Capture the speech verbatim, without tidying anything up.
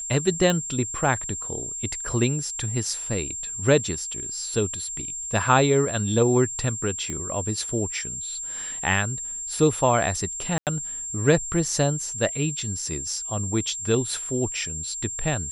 Evidently practical, it clings to his fate, registers, so to speak, the higher and lower temperature of his fortunes, and, so far as it can, represents the agencies on which those fortunes depend.